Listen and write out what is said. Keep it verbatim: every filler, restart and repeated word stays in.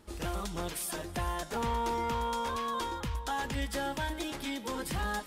कमर सटा दो, आग जवानी की बुझा